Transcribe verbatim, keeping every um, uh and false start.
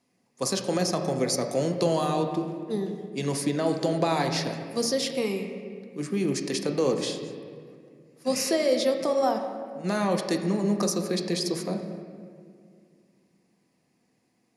Vocês começam a conversar com um tom alto hum. e no final o tom baixa. Vocês quem? Os os testadores. Vocês, eu estou lá. Não, te, nunca sofreste deste sofá?